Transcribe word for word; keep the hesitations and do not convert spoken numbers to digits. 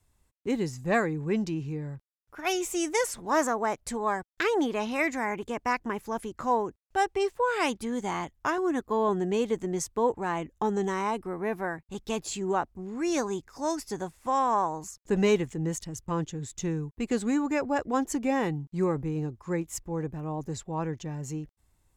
It is very windy here. Gracie, this was a wet tour. I need a hairdryer to get back my fluffy coat. But before I do that, I want to go on the Maid of the Mist boat ride on the Niagara River. It gets you up really close to the falls. The Maid of the Mist has ponchos too, because we will get wet once again. You are being a great sport about all this water, Jazzy.